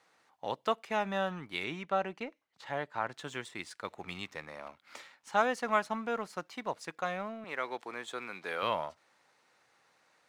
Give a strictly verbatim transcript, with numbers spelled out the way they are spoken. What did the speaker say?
어떻게 하면 예의 바르게 잘 가르쳐 줄 수 있을까 고민이 되네요. 사회생활 선배로서 팁 없을까요? 이라고 보내주셨는데요.